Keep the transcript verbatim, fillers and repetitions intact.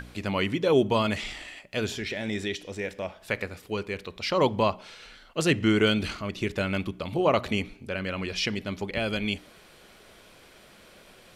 Itt a mai videóban először is elnézést azért a fekete foltért ott a sarokba. Az egy bőrönd, amit hirtelen nem tudtam hova rakni, de remélem, hogy ez semmit nem fog elvenni.